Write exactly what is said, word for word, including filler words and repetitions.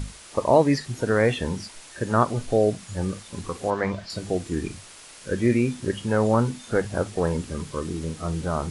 But all these considerations could not withhold him from performing a simple duty, a duty which no one could have blamed him for leaving undone.